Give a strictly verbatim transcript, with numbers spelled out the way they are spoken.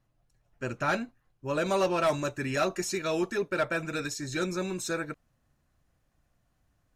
Per tant, volem elaborar un material que siga útil per a prendre decisions amb un cert grau